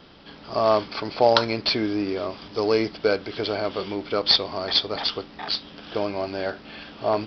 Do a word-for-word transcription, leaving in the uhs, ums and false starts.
uh, from falling into the uh, the lathe bed because I have it moved up so high. So that's what's going on there. Um,